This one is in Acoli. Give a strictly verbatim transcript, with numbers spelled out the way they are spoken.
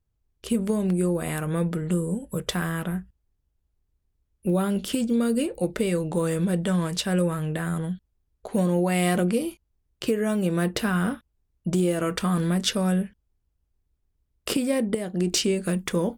ki bomgi owero ma blue otara. Wang kic magi opeyo goyo madongo calo wang dano kun owerogi ki rangi matar, dyere oton macol. Kic adek gitye ka tuk